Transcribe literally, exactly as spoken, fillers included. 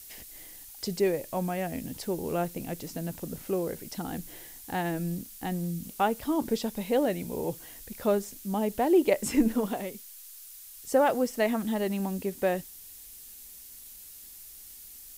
to do it on my own at all. I think I just end up on the floor every time. Um, and I can't push up a hill anymore because my belly gets in the way. So at Worcester they haven't had anyone give birth.